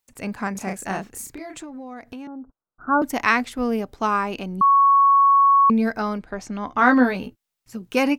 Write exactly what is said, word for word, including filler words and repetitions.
in context of spiritual war and how to actually apply and use in your own personal armory. So get